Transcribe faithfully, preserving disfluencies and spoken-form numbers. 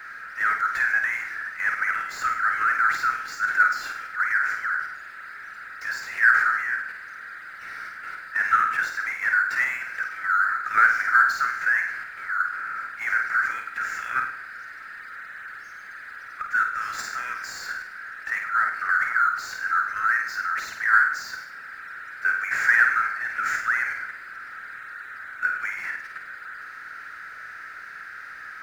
the opportunity, and we also remind ourselves that that's what you're for, is to hear from you. And not just to be entertained or glad we heard something or even provoked a thought, but that those thoughts take root in our hearts and our minds and our spirits, that we fan them into flame, that we